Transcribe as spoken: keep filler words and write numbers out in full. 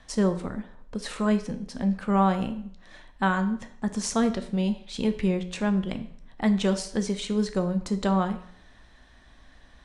silver, but frightened and crying, and at the sight of me she appeared trembling, and just as if she was going to die.